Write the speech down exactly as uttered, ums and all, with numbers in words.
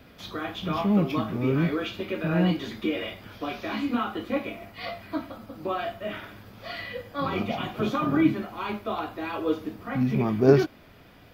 Scratched off the luck of the Irish ticket that I didn't just get it. Like, that's not the ticket. But I, for some reason, I thought that was the prank ticket.